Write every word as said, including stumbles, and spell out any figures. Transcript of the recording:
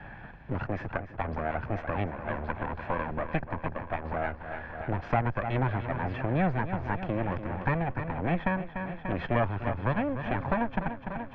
להכניס את ה... פעם זה היה להכניס את האמא, פעם זה פורום בטיקטוק, פעם זה היה מוצב את האמא ששם איזשהו ניוזלט, זה כאילו אתה נותן לי את הפרמישן לשלוח לך דברים שיכול להיות ש...